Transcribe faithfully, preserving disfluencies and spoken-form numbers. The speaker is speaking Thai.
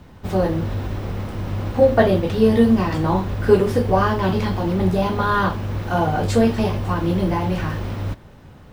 เฟิร์นพุ่งประเด็นไปที่เรื่องงานเนาะคือรู้สึกว่างานที่ทำตอนนี้มันแย่มากเอ่อช่วยขยายความนิดนึงได้ไหมคะ